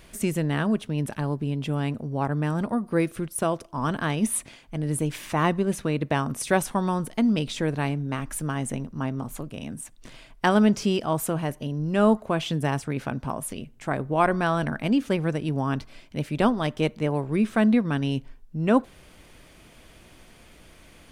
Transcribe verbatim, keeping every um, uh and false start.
season now, which means I will be enjoying watermelon or grapefruit salt on ice, and it is a fabulous way to balance stress hormones and make sure that I am maximizing my muscle gains. L M N T also has a no questions asked refund policy. Try watermelon or any flavor that you want, and if you don't like it, they will refund your money. No